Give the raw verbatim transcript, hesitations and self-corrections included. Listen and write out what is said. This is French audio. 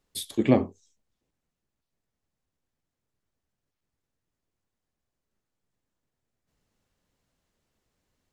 ce truc-là.